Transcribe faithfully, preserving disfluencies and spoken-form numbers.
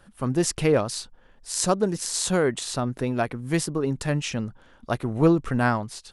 From this chaos suddenly surged something like a visible intention, like a will pronounced.